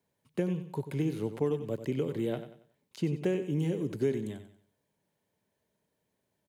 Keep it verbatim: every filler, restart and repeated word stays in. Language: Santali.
ᱢᱤᱫᱴᱟᱝ ᱠᱩᱠᱞᱤ ᱨᱚᱯᱚᱲ ᱵᱟᱹᱛᱤᱞᱚᱜ ᱨᱮᱭᱟᱜ ᱪᱤᱱᱛᱟᱹ ᱤᱧᱮ ᱩᱫᱽᱜᱟᱹᱨᱤᱧᱟ᱾